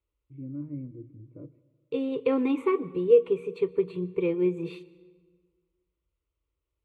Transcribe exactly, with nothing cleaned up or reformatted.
vindo a renda, assim, sabe? E eu nem sabia que esse tipo de emprego existia.